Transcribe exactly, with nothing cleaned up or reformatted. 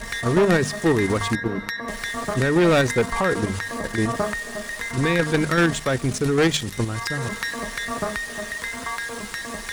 I realized fully what she did, and I realized that partly, at least, it may have been urged by consideration for myself.